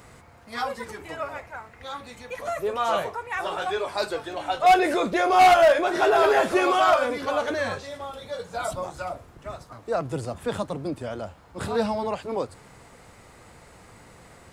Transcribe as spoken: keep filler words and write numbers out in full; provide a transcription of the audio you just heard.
يعاود يجيبكم يعاود يجيبكم دي ماي صح ديروا حاجه ديروا حاجه انا قلت يا ماي ما تخلقناش يا ماي ما تخلقناش دي ماي قالك زعبه وزعبه يا عبد الرزاق في خاطر بنتي علاه نخليها ونروح نموت